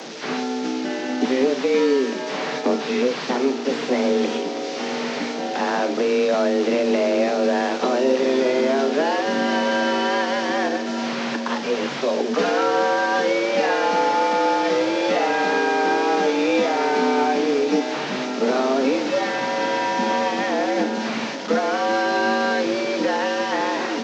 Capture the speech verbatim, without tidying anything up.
Du vill och du kan inte säga. Jag blir aldrig lei av det, aldrig lei av det. Jag är så glad, ja, ja, ja, glad i det, glad i det.